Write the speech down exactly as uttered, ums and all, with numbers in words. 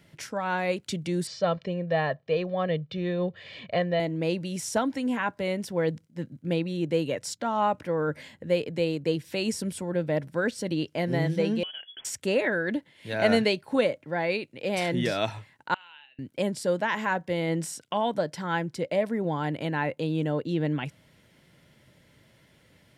try to do something that they want to do, and then maybe something happens where the, maybe they get stopped or they they they face some sort of adversity, and then mm-hmm. they get scared yeah. and then they quit, right? And yeah um, and so that happens all the time to everyone, and I and, you know, even my